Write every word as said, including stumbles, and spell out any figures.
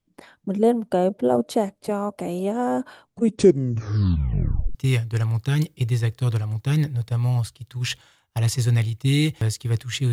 Mình lên một cái flow chart cho cái uh, quy trình de la montagne et des acteurs de la montagne, notamment en ce qui touche à la saisonnalité, ce qui va toucher